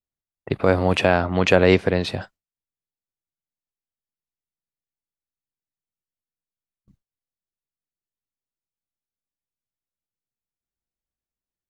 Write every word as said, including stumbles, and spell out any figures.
Tipo, es mucha, mucha la diferencia.